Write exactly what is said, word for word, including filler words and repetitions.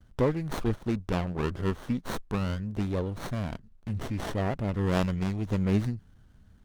Darting swiftly downward, her feet spurned the yellow sand, and she shot at her enemy with amazing